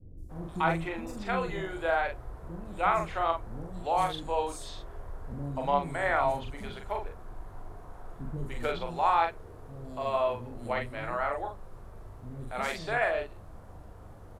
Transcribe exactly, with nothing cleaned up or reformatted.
I can tell you that Donald Trump lost votes among males because of COVID. Because a lot of white men are out of work. And I said,